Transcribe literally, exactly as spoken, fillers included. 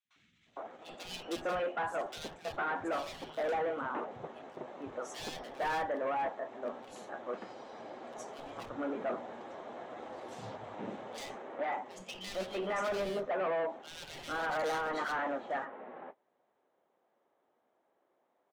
Dito may pasok. Sa pangatlo, sa ilalim ako. Dito. Isa, dalawa, tatlo. Tapos, tapos mo dito. Yan. Kung tignan mo yun sa loob, mga kailangan nakaano siya.